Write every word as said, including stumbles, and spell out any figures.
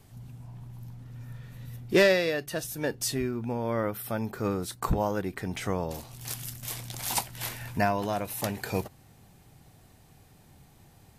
Yay, a testament to more of Funko's quality control. Now a lot of Funko